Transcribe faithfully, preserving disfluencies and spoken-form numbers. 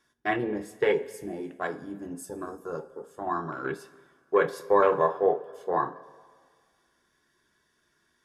Any mistakes made by even some of the performers would spoil the whole performance.